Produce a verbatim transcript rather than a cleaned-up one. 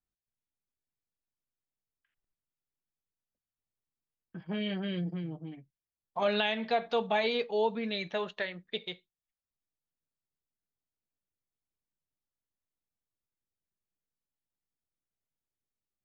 हम्म हम्म हम्म हम्म। Online का तो भाई वो भी नहीं था उस टाइम पे।